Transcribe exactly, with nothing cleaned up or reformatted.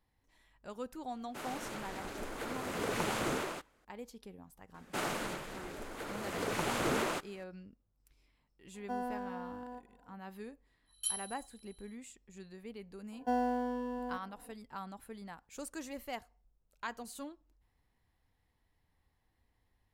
Retour en enfance, on a la... Allez checker le Instagram. Et euh, je vais vous faire un, un aveu. À la base, toutes les peluches, je devais les donner à un, orphelin- à un orphelinat. Chose que je vais faire. Attention.